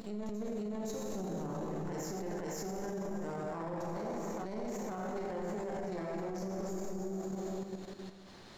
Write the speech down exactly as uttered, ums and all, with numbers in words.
In einem Zukunft als Depressionen auch längst, längst haben wir dafür Diagnosen gefunden.